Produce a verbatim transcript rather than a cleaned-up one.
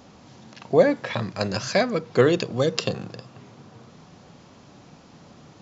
Welcome and have a great weekend.